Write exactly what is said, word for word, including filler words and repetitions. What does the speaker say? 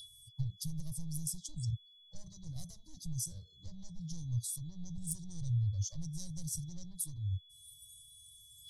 Yani kendi kafamızdan seçiyoruz ya. Orada böyle adam diyor ki mesela ben mobilci olmak istiyorum. Ben mobil üzerine öğrenmeye başlıyorum. Ama diğer dersleri de vermek zorunda.